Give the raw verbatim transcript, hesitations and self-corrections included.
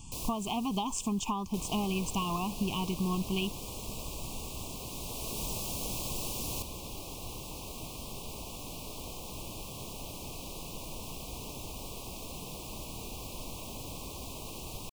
'Twas ever thus from childhood's earliest hour, he added mournfully.